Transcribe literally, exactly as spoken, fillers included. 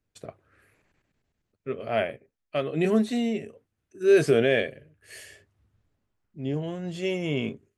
した。はい。あの、日本人ですよね。日本人、